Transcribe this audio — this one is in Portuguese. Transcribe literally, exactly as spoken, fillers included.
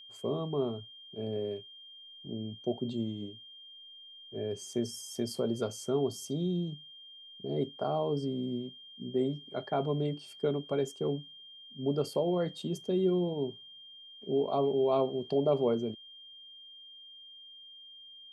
fama, é, um pouco de é, sen- sensualização assim, né, e tal, e daí acaba meio que ficando, parece que é o, muda só o artista e o, o, a- o, a- o tom da voz ali.